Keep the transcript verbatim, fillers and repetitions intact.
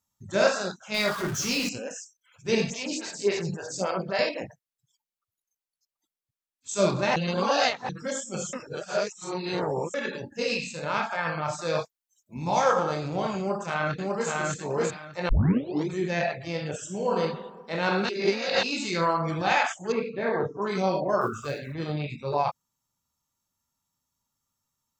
doesn't care for Jesus, then Jesus isn't the son of David. So that in the Christmas, the critical piece, and I found myself marveling one more time in more time story, and we do that again this morning. And I made it easier on you. Last week there were three whole words that you really needed to lock.